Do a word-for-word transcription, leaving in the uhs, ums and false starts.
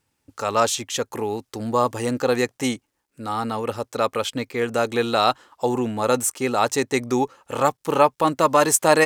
ಕಲಾ ಶಿಕ್ಷಕ್ರು ತುಂಬಾ ಭಯಂಕರ ವ್ಯಕ್ತಿ. ನಾನ್ ಅವ್ರ್ ಹತ್ರ ಪ್ರಶ್ನೆ ಕೇಳ್ದಾಗ್ಲೆಲ್ಲ ಅವ್ರು ಮರದ್ ಸ್ಕೇಲ್ ಆಚೆ ತೆಗ್ದು ರಪ್ ರಪ್ ಅಂತ ಬಾರಿಸ್ತಾರೆ.